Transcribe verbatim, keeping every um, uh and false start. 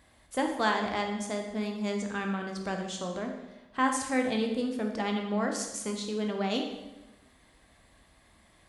"Seth lad," Adam said, putting his arm on his brother's shoulder, "hast heard anything from Dinah Morse since she went away?"